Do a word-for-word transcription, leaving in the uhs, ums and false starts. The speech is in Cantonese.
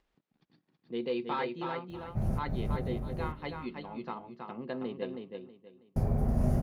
你哋快啲啦！阿爺佢哋而家喺元朗站等緊你哋。